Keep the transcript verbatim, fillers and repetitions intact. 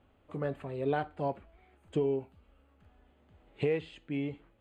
document from your laptop to H P